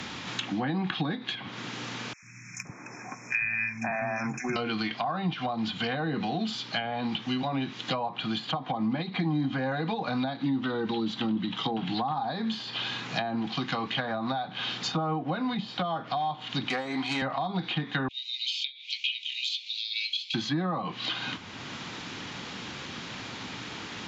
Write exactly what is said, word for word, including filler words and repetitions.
When clicked, and we go to the orange one's variables, and we want to go up to this top one, make a new variable, and that new variable is going to be called lives, and we'll click OK on that. So when we start off the game here on the kicker to zero.